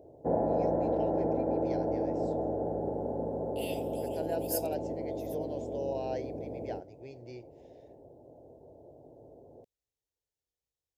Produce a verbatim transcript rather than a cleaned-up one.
Io mi trovo ai primi piani adesso. Rispetto alle altre palazzine che ci sono, sto ai primi piani, quindi